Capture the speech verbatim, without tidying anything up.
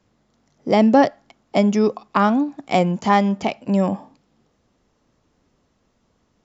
Lambert Andrew Ang and Tan Teck Neo